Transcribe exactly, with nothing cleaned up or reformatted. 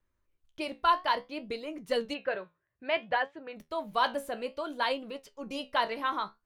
ਕਿਰਪਾ ਕਰਕੇ ਬਿਲਿੰਗ ਜਲਦੀ ਕਰੋ! ਮੈਂ ਦਸ ਮਿੰਟ ਤੋਂ ਵੱਧ ਸਮੇਂ ਤੋਂ ਲਾਈਨ ਵਿੱਚ ਉਡੀਕ ਕਰ ਰਿਹਾ ਹਾਂ।